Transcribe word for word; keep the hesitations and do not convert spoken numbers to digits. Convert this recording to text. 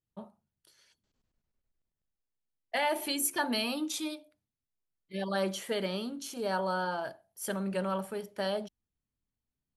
É, fisicamente, ela é diferente, ela, se eu não me engano, ela foi até